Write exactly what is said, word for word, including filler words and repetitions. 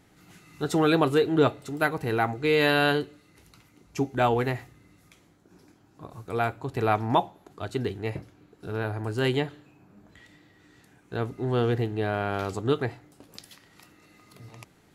Nói chung là lên mặt dây cũng được. Chúng ta có thể làm một cái chụp đầu ấy này, hoặc là có thể làm móc ở trên đỉnh này là mặt dây nhé. Là hình giọt nước này.